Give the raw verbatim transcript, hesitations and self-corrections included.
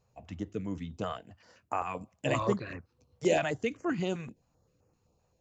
to get the movie done. Um, and oh, I think, okay. yeah, and I think for him,